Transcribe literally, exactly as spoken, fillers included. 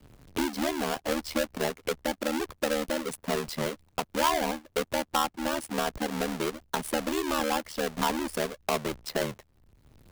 ई झरना एहि क्षेत्रक एकटा प्रमुख पर्यटन स्थल छै आ प्रायः एतय पापनासनाथर मंदिर आ सबरीमालाक श्रद्धालु सब अबैत छथि।